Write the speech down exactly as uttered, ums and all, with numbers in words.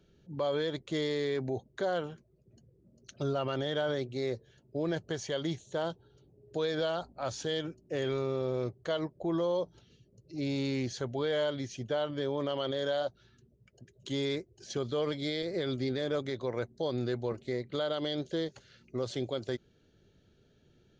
va a haber que buscar la manera de que un especialista pueda hacer el cálculo y se pueda licitar de una manera que se otorgue el dinero que corresponde, porque claramente los cincuenta y